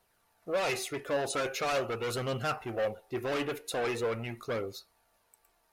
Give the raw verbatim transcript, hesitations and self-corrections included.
Rice recalls her childhood as an unhappy one, devoid of toys or new clothes.